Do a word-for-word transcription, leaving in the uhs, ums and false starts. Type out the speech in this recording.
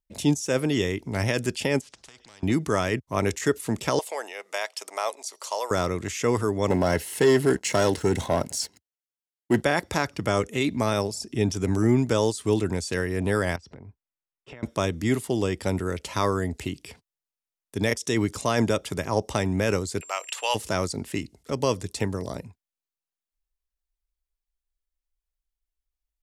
nineteen seventy-eight, and I had the chance to take my new bride on a trip from California back to the mountains of Colorado to show her one of my favorite childhood haunts. We backpacked about eight miles into the Maroon Bells Wilderness area near Aspen, camped by a beautiful lake under a towering peak. The next day we climbed up to the Alpine Meadows at about twelve thousand feet above the timberline.